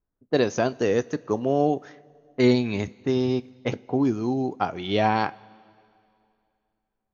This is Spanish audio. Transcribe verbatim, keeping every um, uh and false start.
Interesante este, cómo en este Scooby-Doo había